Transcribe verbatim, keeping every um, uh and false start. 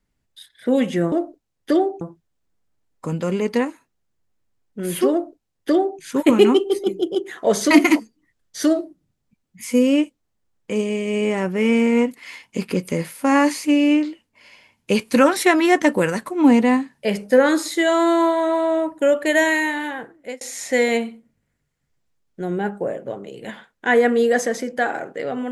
Suyo. Tú. ¿Con dos letras? Su, Tú. Tú. su, ¿o no? Sí. O su. Su. Sí. Eh, a ver, es que este es fácil. Estroncio, amiga, ¿te acuerdas cómo era? Estroncio. Creo que era ese. No me acuerdo, amiga. Ay, amiga, se hace tarde. Vamos.